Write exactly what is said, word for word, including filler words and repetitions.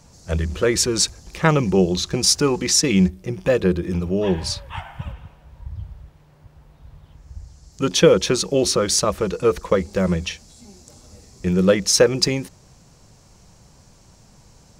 and in places, cannonballs can still be seen embedded in the walls. The church has also suffered earthquake damage. In the late seventeenth